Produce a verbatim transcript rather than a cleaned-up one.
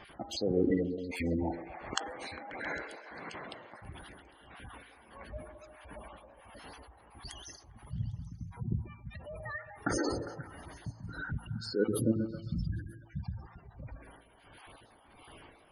absolutely amazing.